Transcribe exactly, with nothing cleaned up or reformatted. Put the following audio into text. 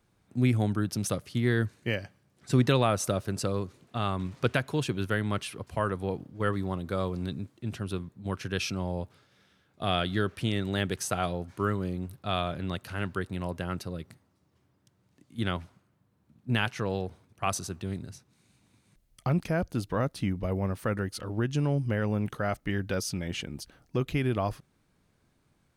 we homebrewed some stuff here. Yeah. So we did a lot of stuff. And so, um, but that cool ship is very much a part of what, where we want to go. And in, in terms of more traditional, uh, European lambic style brewing, uh, and like kind of breaking it all down to like, you know, natural process of doing this. Uncapped is brought to you by one of Frederick's original Maryland craft beer destinations, located off